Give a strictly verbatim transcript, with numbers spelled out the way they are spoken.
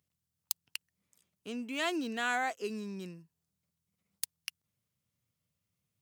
Ndua nyinara enyinyin.